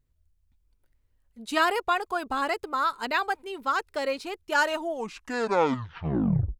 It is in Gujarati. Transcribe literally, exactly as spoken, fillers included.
જ્યારે પણ કોઈ ભારતમાં અનામતની વાત કરે છે ત્યારે હું ઉશ્કેરાય છું.